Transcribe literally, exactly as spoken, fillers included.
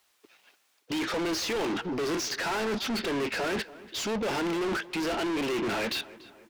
Die Kommission besitzt keine Zuständigkeit zur Behandlung dieser Angelegenheit.